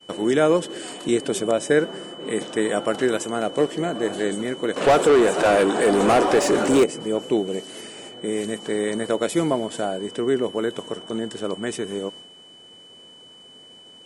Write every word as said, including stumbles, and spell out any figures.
jubilados, y esto se va a hacer este, a partir de la semana próxima, desde el miércoles cuatro y hasta el, el martes diez de octubre. Eh, en, este, en esta ocasión vamos a distribuir los boletos correspondientes a los meses de octubre.